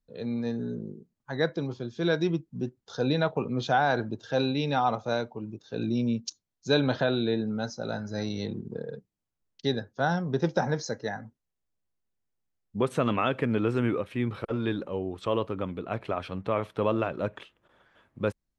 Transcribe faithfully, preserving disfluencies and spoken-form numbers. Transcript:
ان الحاجات المفلفله دي بت... بتخليني اكل، مش عارف، بتخليني اعرف اكل، بتخليني زي المخلل مثلا، زي ال... كده، فاهم؟ بتفتح نفسك يعني. بص انا معاك ان لازم يبقى فيه مخلل او سلطة جنب الاكل عشان تعرف تبلع الاكل، بس